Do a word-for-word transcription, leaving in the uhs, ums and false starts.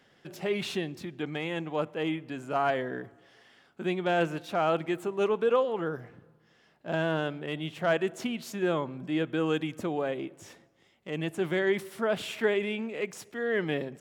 Temptation to demand what they desire. The thing about it, as a child gets a little bit older, um, and you try to teach them the ability to wait. And it's a very frustrating experiment.